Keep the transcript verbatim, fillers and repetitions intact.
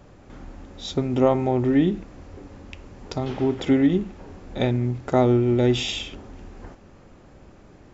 Sundramoorthy Tanguturi and Kailash